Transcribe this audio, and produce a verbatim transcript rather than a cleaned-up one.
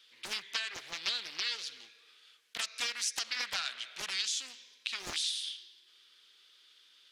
do Império Romano mesmo para ter estabilidade. Por isso que os